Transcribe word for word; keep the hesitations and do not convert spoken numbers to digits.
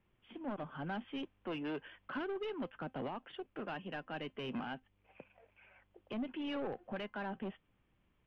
下の話というカードゲームを使ったワークショップが開かれています。エヌピーオー これからフェス